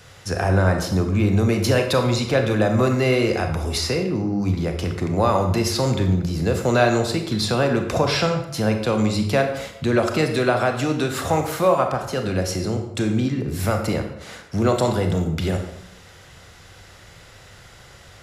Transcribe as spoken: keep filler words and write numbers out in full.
Alain Altinoglu est nommé directeur musical de la Monnaie à Bruxelles, où il y a quelques mois, en décembre deux mille dix-neuf, on a annoncé qu'il serait le prochain directeur musical de l'orchestre de la radio de Francfort à partir de la saison deux mille vingt et un. Vous l'entendrez donc bien.